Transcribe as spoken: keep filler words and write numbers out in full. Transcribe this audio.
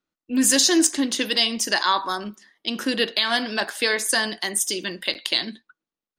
Musicians contributing to the album included Alan McPherson and Stephen Pitkin.